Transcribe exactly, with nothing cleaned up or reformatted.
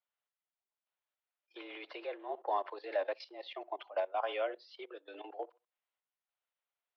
Il lutte également pour imposer la vaccination contre la variole, cible de nombreux.